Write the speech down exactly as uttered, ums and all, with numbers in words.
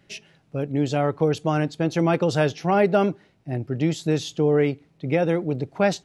But NewsHour correspondent Spencer Michaels has tried them and produced this story together with the Quest